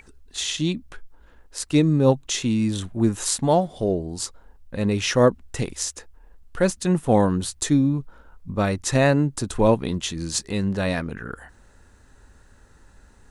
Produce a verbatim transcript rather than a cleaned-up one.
sheep skim milk cheese with small holes and a sharp taste. Preston Farms two by ten to twelve inches in diameter.